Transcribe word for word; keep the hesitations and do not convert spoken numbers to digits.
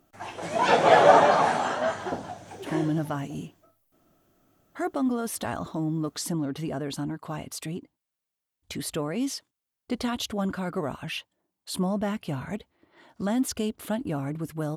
Home in Hawaii. Her bungalow-style home looked similar to the others on her quiet street. Two stories, detached one-car garage, small backyard, landscaped front yard with well